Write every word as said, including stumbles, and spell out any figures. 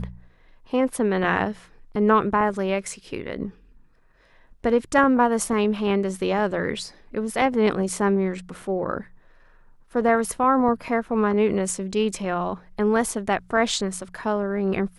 handsome enough, and not badly executed. But if done by the same hand as the others, it was evidently some years before, for there was far more careful minuteness of detail and less of that freshness of coloring and